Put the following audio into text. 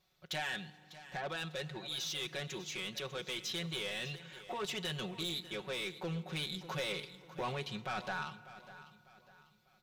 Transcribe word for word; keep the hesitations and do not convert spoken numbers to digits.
战，台湾本土意识跟主权就会被牵连，过去的努力也会功亏一篑。王威婷报道。